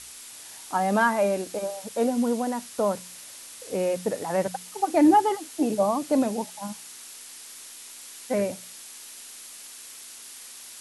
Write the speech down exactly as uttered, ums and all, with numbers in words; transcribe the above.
Además, él, eh, él es muy buen actor, eh, pero la verdad como que no es del estilo que me gusta. Sí.